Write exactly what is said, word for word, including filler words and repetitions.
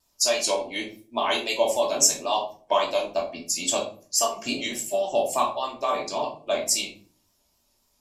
製造與買美國貨等承諾，拜登特別指出，芯片與科學法案帶嚟咗勵志。